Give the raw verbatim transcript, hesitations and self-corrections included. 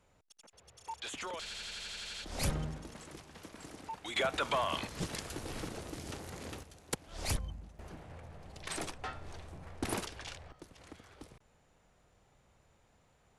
Destroy. We got the bomb.